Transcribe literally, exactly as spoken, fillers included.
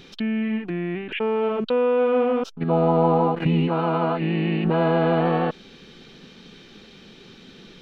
Gloria in